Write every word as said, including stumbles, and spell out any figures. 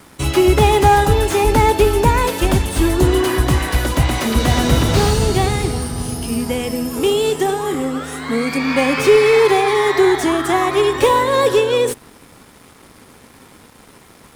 그댄 언제나 빛나겠죠. 돌아올 건가요? 그대를 믿어요. 모든 배들에도 제자리가 있어.